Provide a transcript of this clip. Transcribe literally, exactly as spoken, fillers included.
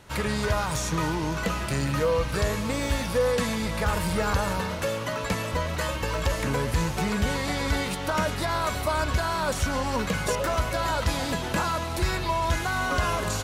Κρυά σου κι ήλιο δεν είδε η καρδιά. Κλέβει τη νύχτα για φαντάσου, σκοτάδι απ' τη μοναξιά.